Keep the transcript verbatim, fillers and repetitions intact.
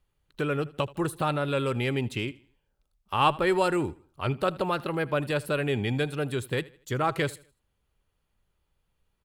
వ్యక్తులను తప్పుడు స్థానాలలో నియమించి, ఆపై వారు అంతంత మాత్రమే పని చేస్తారని నిందించడం చూస్తే చిరాకేస్తోంది.